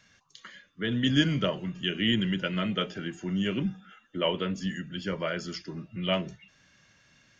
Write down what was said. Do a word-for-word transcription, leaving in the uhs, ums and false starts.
Wenn Melinda und Irene miteinander telefonieren, plaudern sie üblicherweise stundenlang.